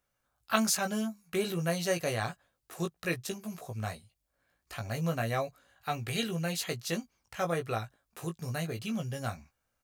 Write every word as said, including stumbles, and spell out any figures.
आं सानो बे लुनाय जायगाया भुट-प्रेतजों बुंफबनाय। थांनाय मोनायाव आं बे लुनाय साइटजों थाबायब्ला भुत नुनाय बायदि मोनदों आं।